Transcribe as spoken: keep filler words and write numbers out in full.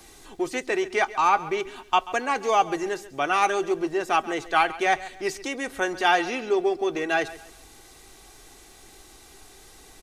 उसी तरीके आप भी अपना जो आप बिजनेस बना रहे हो, जो बिजनेस आपने स्टार्ट किया है, इसकी भी फ्रेंचाइजी लोगों को देना है।